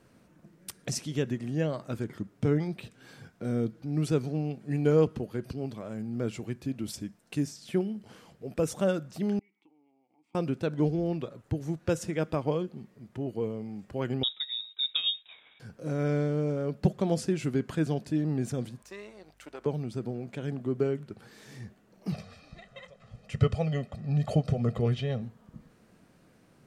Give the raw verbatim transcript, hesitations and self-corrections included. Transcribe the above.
Est-ce qu'il y a des liens avec le punk ? euh, Nous avons une heure pour répondre à une majorité de ces questions. On passera dix minutes en fin de table ronde pour vous passer la parole, pour, euh, pour alimenter. Euh, pour commencer, je vais présenter mes invités. Tout d'abord, nous avons Karin Goebeld. Tu peux prendre le micro pour me corriger, hein.